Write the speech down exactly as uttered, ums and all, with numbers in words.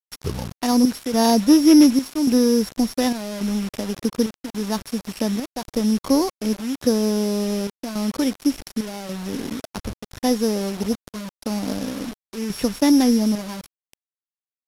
Alors donc c'est la deuxième édition de ce concert euh, donc, avec le collectif des artistes du Chablais, Artenico, et donc euh, c'est un collectif qui a euh, à peu près treize euh, groupes pour l'instant. Euh, et sur scène là il y en aura